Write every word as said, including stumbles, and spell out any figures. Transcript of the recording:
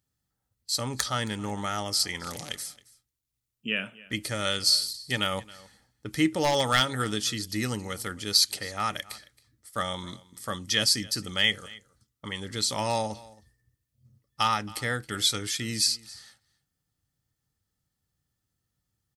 some kind of normalcy in her life. Yeah. Because, you know, the people all around her that she's dealing with are just chaotic, from from Jesse to the mayor. I mean, they're just all odd characters, so she's